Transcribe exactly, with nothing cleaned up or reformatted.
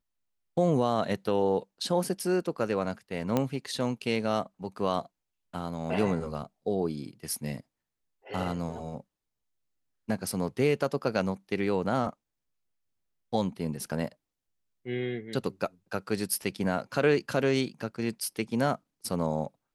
本は、えっと、小説とかではなくて、ノンフィクション系が僕は、あの、読むのが多いですね。あの、なんかそのデータとかが載ってるような本っていうんですかね。うん、うん、ちょっとがうん、学術的な、軽い、軽い学術的な、その、